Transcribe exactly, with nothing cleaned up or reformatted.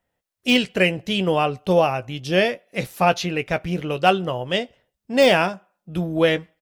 Il Trentino Alto Adige, è facile capirlo dal nome, ne ha due.